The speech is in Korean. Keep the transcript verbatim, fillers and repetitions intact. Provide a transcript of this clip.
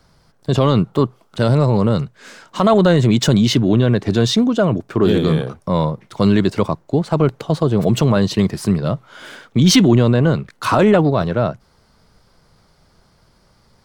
저는 또 제가 생각한 거는 하나구단이 지금 이천이십오 년에 대전 신구장을 목표로 예, 지금 예. 어, 건립에 들어갔고 삽을 터서 지금 엄청 많이 진행이 됐습니다. 이십오 년에는 가을 야구가 아니라